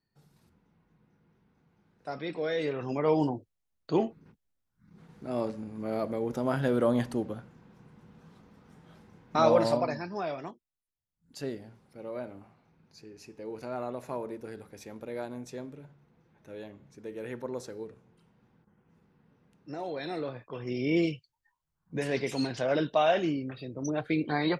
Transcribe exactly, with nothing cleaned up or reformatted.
Tapico ellos, los número uno. ¿Tú? No, me, me gusta más LeBron y Stupa. Ah, bueno, esa pareja No, es nueva, ¿no? sí, pero bueno, si, si te gusta ganar los favoritos y los que siempre ganen siempre, está bien. Si te quieres ir por lo seguro. No, bueno, los escogí desde que comencé a ver el pádel y me siento muy afín a ellos